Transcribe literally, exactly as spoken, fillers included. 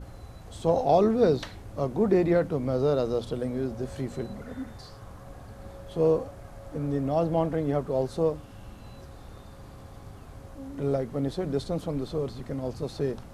So always a good area to measure, as I was telling you, is the free field measurements. So in the noise monitoring, you have to also, like when you say distance from the source, you can also say